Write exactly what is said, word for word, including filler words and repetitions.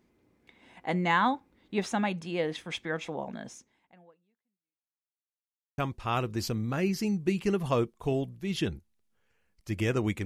And now you have some ideas for spiritual wellness. And what you can become part of this amazing beacon of hope called Vision. Together we can